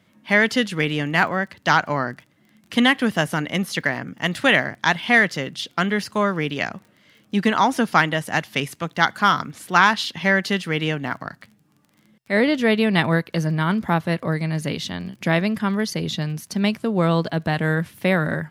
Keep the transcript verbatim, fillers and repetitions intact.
heritage radio network dot org. Connect with us on Instagram and Twitter at heritage underscore radio. You can also find us at facebook.com slash Heritage Radio Network. Heritage Radio Network is a nonprofit organization driving conversations to make the world a better, fairer,